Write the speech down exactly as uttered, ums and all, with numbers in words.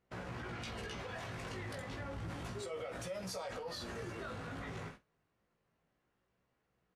So I've got ten cycles.